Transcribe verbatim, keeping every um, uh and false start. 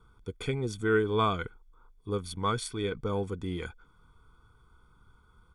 The king is very low, lives mostly at Belvedere.